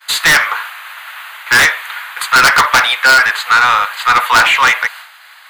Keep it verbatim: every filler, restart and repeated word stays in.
stem. Okay? It's not a campanita and it's not a it's not a flashlight.